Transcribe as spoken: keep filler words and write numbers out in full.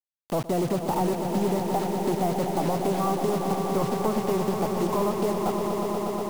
Sosiaalisesta älykkyydestä, sisäisestä motivaatiosta, tuosta positiivisesta psykologiasta,